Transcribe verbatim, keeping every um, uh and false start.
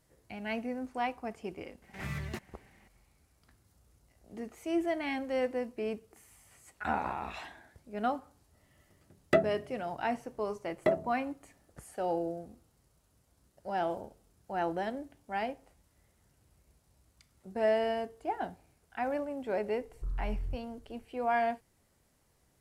and I didn't like what he did. The season ended a bit, ah, you know, but you know, I suppose that's the point, so, well, well done, right? But yeah, I really enjoyed it. I think if you are